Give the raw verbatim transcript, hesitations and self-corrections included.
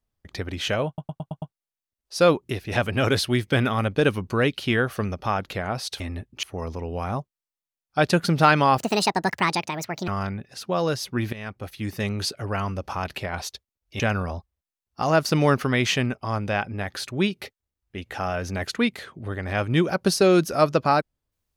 Activity Show. So, if you haven't noticed, we've been on a bit of a break here from the podcast in for a little while. I took some time off to finish up a book project I was working on, as well as revamp a few things around the podcast in general. I'll have some more information on that next week, because next week we're going to have new episodes of the podcast.